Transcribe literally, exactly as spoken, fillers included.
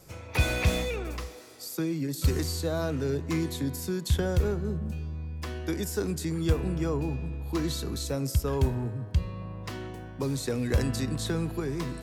岁月写下了一纸辞呈，对曾经拥有挥手相送，梦想燃尽成灰，